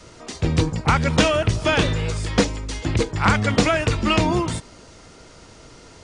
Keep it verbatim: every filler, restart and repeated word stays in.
I can do it fast. I can play the blues.